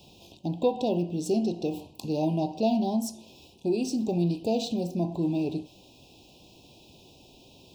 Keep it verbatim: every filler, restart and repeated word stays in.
And COGTA representative Leona Kleinhans, who is in communication with Makume,